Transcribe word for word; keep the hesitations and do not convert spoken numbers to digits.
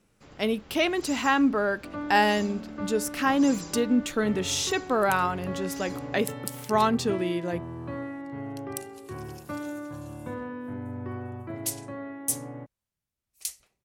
And he came into Hamburg and just kind of didn't turn the ship around and just like I frontally like